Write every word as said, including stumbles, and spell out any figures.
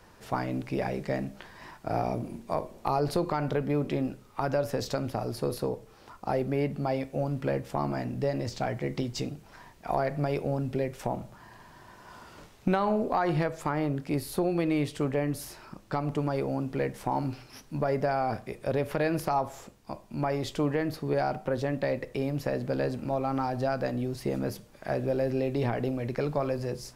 find ki I can uh, also contribute in other systems also. So I made my own platform and then started teaching at my own platform. Now I have find ki so many students come to my own platform by the reference of my students who are present at AIIMS as well as Maulana Azad and U C M S as well as Lady Hardinge medical colleges.